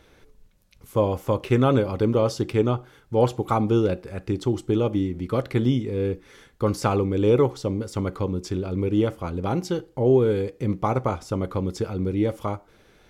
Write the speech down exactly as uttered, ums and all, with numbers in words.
For, for kenderne, og dem, der også kender vores program, ved, at, at det er to spillere, vi, vi godt kan lide. Uh, Gonzalo Melero, som, som er kommet til Almeria fra Levante, og uh, Mbarba, som er kommet til Almeria fra